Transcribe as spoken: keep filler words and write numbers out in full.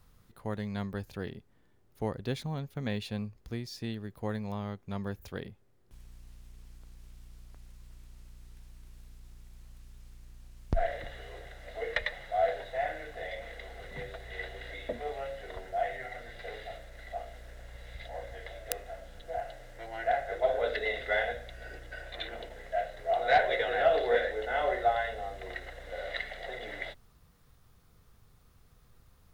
Recording number three. For additional information, please see recording log number three.